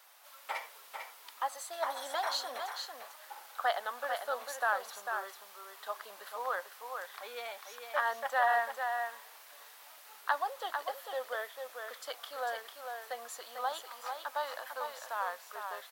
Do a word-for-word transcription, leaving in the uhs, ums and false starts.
As I say, I mean, you mentioned, mentioned quite a number quite of film stars, film stars when we were talking before. before. Yes, yes. And um, um, I wondered, I wondered if there were, there were particular, particular things that you liked about a film star.